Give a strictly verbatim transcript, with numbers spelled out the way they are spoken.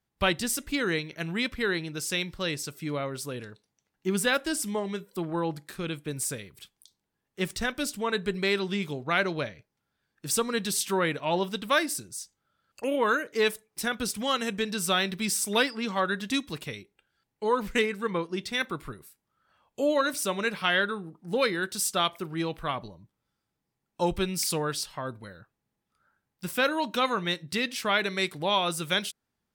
by disappearing and reappearing in the same place a few hours later. It was at this moment the world could have been saved. If Tempest one had been made illegal right away, if someone had destroyed all of the devices, or if Tempest one had been designed to be slightly harder to duplicate, or made remotely tamper-proof, or if someone had hired a lawyer to stop the real problem. Open source hardware. The federal government did try to make laws eventually.